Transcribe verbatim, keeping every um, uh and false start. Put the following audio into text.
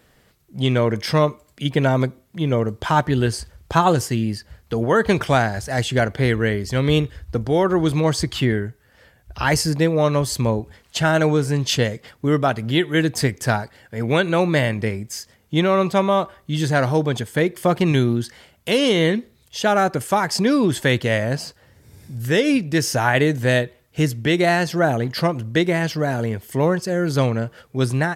you know, the Trump economic, you know, the populist policies, the working class actually got a pay raise. You know what I mean? The border was more secure. ISIS didn't want no smoke. China was in check. We were about to get rid of TikTok. There wasn't no mandates. You know what I'm talking about? You just had a whole bunch of fake fucking news. And shout out to Fox News, fake ass. They decided that his big ass rally, Trump's big ass rally in Florence, Arizona, was not